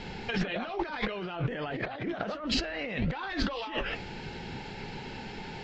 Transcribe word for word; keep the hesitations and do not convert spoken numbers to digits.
No guy goes out there like that. That's what I'm saying. Guys go out.